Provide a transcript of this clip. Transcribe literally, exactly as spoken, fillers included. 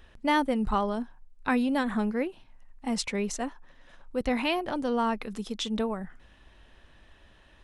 "Now then, Paula, are you not hungry?" asked Teresa, with her hand on the lock of the kitchen door.